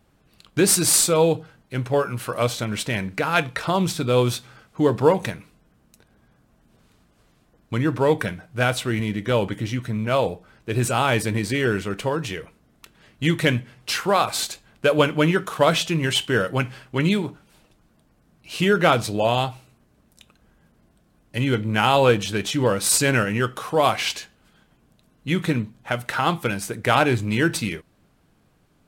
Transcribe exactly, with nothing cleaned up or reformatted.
This is so important for us to understand. God comes to those who are broken. When you're broken, that's where you need to go, because you can know that his eyes and his ears are towards you. You can trust that when, when you're crushed in your spirit, when, when you hear God's law and you acknowledge that you are a sinner and you're crushed, you can have confidence that God is near to you.